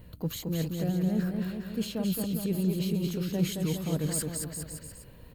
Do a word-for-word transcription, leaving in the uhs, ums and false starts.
Ku śmiertelnych tysiąc dziewięćdziesięciu sześciu chorych.